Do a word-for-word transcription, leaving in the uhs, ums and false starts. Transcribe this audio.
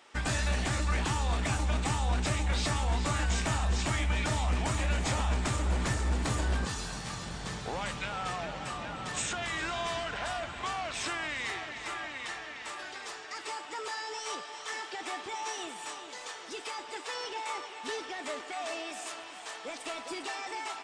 Let's get together.